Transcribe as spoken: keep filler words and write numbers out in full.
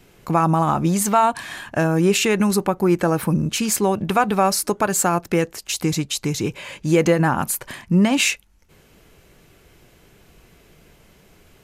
Taková malá výzva. Ještě jednou zopakuji telefonní číslo dva dva jedna pět pět čtyři čtyři jedenáct. Než